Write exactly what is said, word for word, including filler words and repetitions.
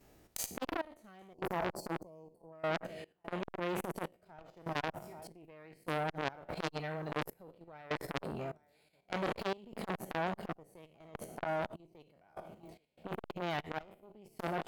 think about a time that you had a toothache or any braces that caused your mouth to be very sore and a lot of pain, or one of those pokey wires poking you. And the pain becomes all-encompassing, and it's all you think about. You think, man, life will be so much